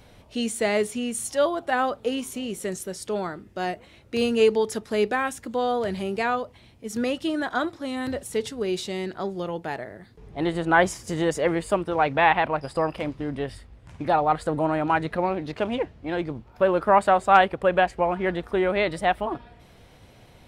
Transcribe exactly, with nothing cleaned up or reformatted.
He says he's still without A C since the storm, but being able to play basketball and hang out is making the unplanned situation a little better. And it's just nice to just, every something like bad happened, like a storm came through, just you got a lot of stuff going on in your mind, just come on, just come here. You know, you can play lacrosse outside, you can play basketball in here, just clear your head, just have fun.